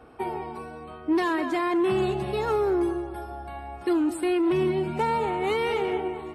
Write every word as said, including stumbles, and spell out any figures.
ना जाने क्यों तुमसे मिलकर